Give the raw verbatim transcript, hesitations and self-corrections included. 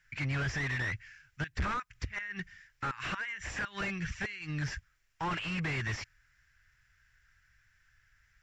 in U S A Today. The top ten uh, highest selling things on eBay this year.